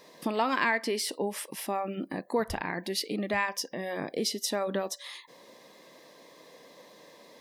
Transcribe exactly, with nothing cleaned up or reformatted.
van lange aard is of van uh, korte aard. Dus inderdaad uh, is het zo dat